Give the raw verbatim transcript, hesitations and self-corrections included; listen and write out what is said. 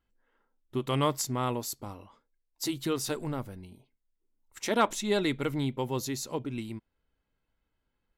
Tuto noc málo spal. Cítil se unavený. Včera přijeli první povozy s obilím.